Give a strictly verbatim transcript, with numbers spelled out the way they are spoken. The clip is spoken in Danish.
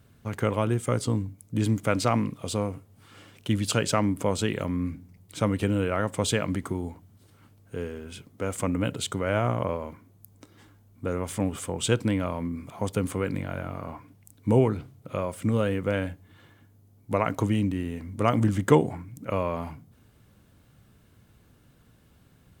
har kørt rally før i tiden, ligesom fandt sammen, og så gik vi tre sammen for at se, om sammen med Kenneth og Jakob, for at se, om vi kunne, øh, hvad fundamentet skulle være, og hvad det var for nogle forudsætninger, om afstemme forventninger og mål, og finde ud af, hvad, hvor langt kunne vi egentlig, hvor langt ville vi gå, og